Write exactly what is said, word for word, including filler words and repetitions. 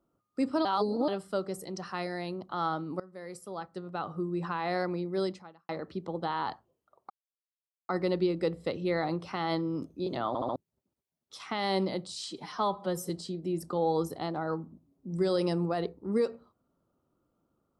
We put a lot of focus into hiring. Um, we're very selective about who we hire, and we really try to hire people that are going to be a good fit here and can, you know, can achieve, help us achieve these goals and are willing and ready, re-